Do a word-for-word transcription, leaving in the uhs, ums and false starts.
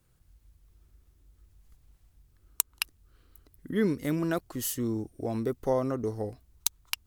Wim amuna kusuu wɔ bepɔ no do hɔ.